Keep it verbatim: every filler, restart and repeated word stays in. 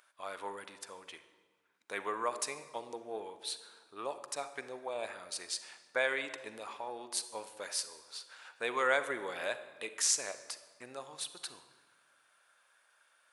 I have already told you. They were rotting on the wharves, locked up in the warehouses, buried in the holds of vessels. They were everywhere except in the hospital.